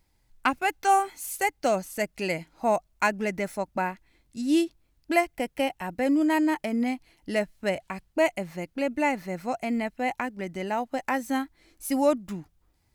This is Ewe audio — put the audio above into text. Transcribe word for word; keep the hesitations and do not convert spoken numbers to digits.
Aƒetɔ Setɔ Sekle xɔ agbledefɔkpa ɣi kple keke abe nunana ene le ƒe akpe eve kple blaeve vɔ ene ƒe agbledelawo ƒe azã si woɖu